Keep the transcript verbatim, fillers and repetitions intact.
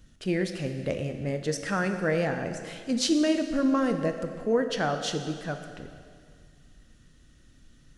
Tears came to Aunt Madge's kind gray eyes, and she made up her mind that the poor child should be comforted.